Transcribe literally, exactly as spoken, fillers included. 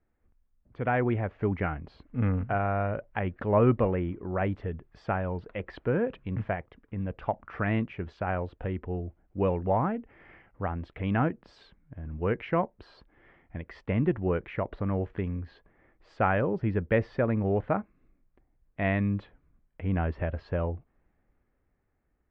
Today we have Phil Jones, mm. uh, a globally rated sales expert, in fact, in the top tranche of salespeople worldwide, runs keynotes and workshops and extended workshops on all things sales. He's a best-selling author and he knows how to sell